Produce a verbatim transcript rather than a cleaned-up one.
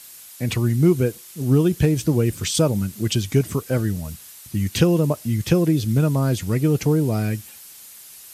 And to remove it really paves the way for settlement, which is good for everyone. The utility, utilities minimize regulatory lag,